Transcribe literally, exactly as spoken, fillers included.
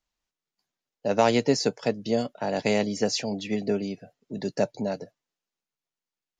La variété se prête bien à la réalisation d'huile d'olive ou de tapenade.